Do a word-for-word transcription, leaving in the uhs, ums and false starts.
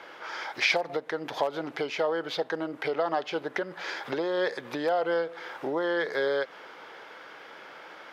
شر دکن تخوازن پیشاوی بسکنن پیلان اچه دکن لی دیار و